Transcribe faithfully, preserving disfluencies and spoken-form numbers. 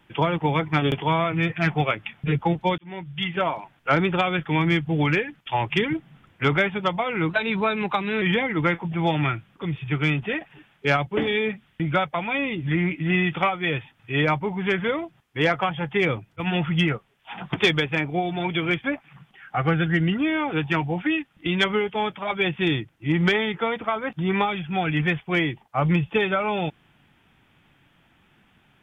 trois correct, un, deux, trois, incorrect. Des comportements bizarres. La mis traverse comme un mieux pour rouler, tranquille. Le gars il saute à balle, le gars il voit mon camion, il vient, le gars il coupe devant main. Comme si de rien n'était. Et après, le gars pas moi, il, il traverse. Et après, que j'ai fait, il y a qu'à châter, comme mon figure. Écoutez, ben, c'est un gros manque de respect. À cause des mineurs, je tiens en profit. Il n'avait le temps de traverser. Mais quand il traverse, l'image, justement, les esprits, à mystère d'allons.